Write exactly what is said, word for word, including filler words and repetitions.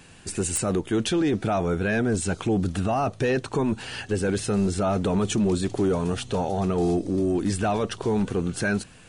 Ste se sad uključili, pravo je vreme za klub dva petkom, rezervisan za domaću muziku i ono što ona u, u izdavačkom, producentskom